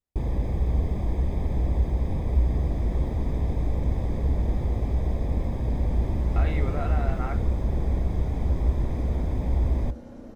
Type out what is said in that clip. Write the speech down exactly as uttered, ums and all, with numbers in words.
ايوه، لا لا انا عارف.